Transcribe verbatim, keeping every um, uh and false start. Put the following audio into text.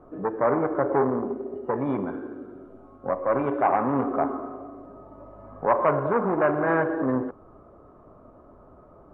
بطريقة سليمة وطريقة عميقة. وقد ذهل الناس من